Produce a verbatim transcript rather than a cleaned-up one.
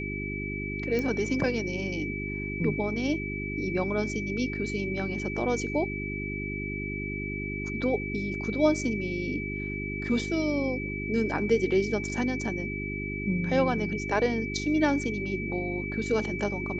그래서 내 생각에는 음. 요번에 이 명런 스님이 교수 임명에서 떨어지고 구도 이 구도원 스님이 교수는 안 되지. 레지던트 사 년 차는. 음. 하여간에 그래서 다른 추미란 스님이 뭐 교수가 된다던가